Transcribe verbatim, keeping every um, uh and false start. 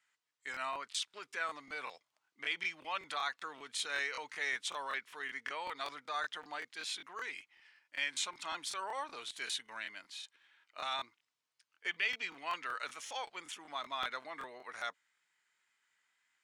You know, it's split down the middle. Maybe one doctor would say, okay, it's all right for you to go. Another doctor might disagree. And sometimes there are those disagreements. Um, it made me wonder, the thought went through my mind, I wonder what would happen